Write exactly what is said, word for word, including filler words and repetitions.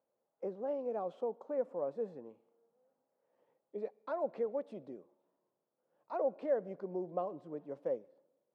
is laying it out so clear for us, isn't he? He said, I don't care what you do. I don't care if you can move mountains with your faith.